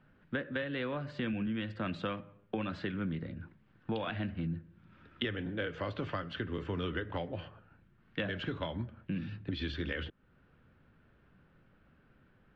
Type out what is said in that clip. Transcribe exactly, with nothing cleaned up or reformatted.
Hvad, hvad laver ceremonimesteren så under selve middagen? Hvor er han henne? Jamen, øh, først og fremmest skal du have fundet ud af, hvem kommer. Ja. Hvem skal komme? Mm. Det vil sige, at skal laves